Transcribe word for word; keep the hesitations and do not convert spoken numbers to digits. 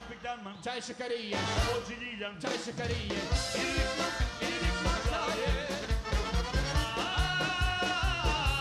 Çay şekeriye, çay şekeriye, ilik ilik masaya.